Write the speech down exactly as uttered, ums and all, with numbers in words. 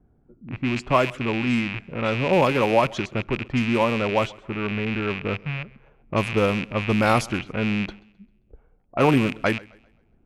he was tied for the lead, and I thought, oh, I gotta watch this. And I put the T V on, and I watched for the remainder of the of the of the Masters. And I don't even I